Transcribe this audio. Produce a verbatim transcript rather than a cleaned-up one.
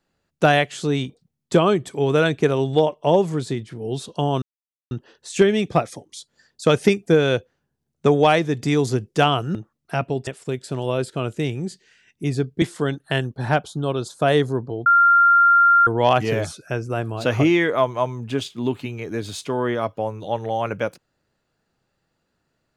they actually don't, or they don't get a lot of residuals on streaming platforms. So I think the the way the deals are done, Apple, Netflix, and all those kind of things, is a different and perhaps not as favourable to writers yeah. as they might. So hope. Here, I'm I'm just looking at. There's a story up on online about